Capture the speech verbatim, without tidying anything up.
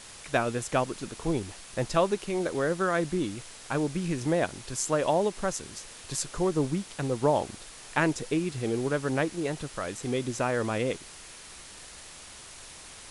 Take thou this goblet to the queen, and tell the king that wherever I be, I will be his man, to slay all oppressors, to succour the weak and the wronged, and to aid him in whatever knightly enterprise he may desire my aid.